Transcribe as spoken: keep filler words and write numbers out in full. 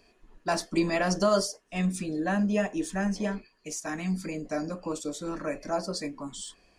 Las primeras dos, en Finlandia y Francia, están enfrentando costosos retrasos en construcción.